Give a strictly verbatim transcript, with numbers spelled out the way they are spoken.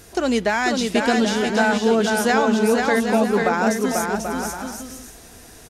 Outra unidade fica no, na rua José Amilcar Bastos.